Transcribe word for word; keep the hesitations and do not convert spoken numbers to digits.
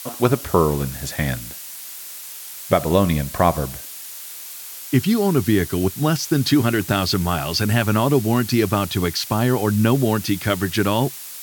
with a pearl in his hand. Babylonian proverb. If you own a vehicle with less than two hundred thousand miles and have an auto warranty about to expire or no warranty coverage at all,